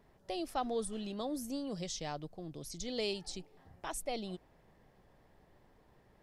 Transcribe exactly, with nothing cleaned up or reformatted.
Tem o famoso limãozinho recheado com doce de leite, pastelinho